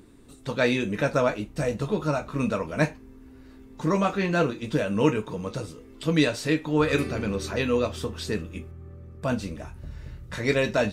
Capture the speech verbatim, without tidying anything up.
とかいう見方は一体どこから来るんだろうかね。黒幕になる意図や能力を持たず、富や成功を得るための才能が不足している一般人が限られた